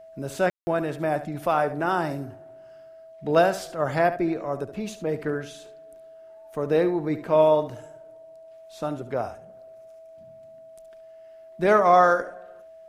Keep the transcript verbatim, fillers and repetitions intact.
And the second one is Matthew five nine. Blessed or happy are the peacemakers, for they will be called sons of God. There are